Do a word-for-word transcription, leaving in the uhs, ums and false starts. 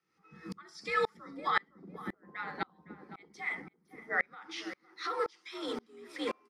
On a scale from one, not at all, and ten, very much, how much pain do you feel?